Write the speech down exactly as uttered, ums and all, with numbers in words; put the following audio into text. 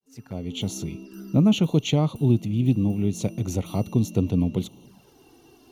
Цікаві часи. На наших очах у Литві відновлюється екзархат Константинопольського.